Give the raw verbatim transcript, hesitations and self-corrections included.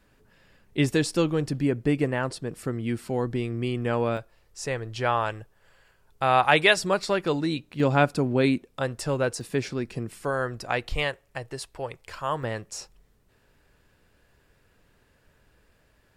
Is there still going to be a big announcement from you four, being me, Noah, Sam, and John? Uh, I guess much like a leak, you'll have to wait until that's officially confirmed. I can't, at this point, comment.